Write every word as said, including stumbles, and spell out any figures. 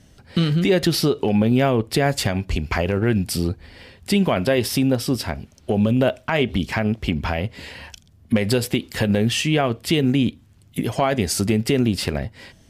嗯，第二就是我们要加强品牌的认知。尽管在新的市场，我们的爱比康品牌 Majestic 可能需要建立花一点时间建立起来，